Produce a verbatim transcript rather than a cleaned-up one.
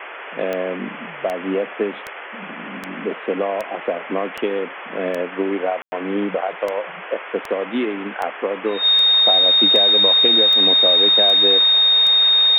وضعیتش به اصطلاح اساسناک روی روانی و حتی اقتصادی این افراد رو بررسی کرده، با خیلی هاشون مصاحبه کرده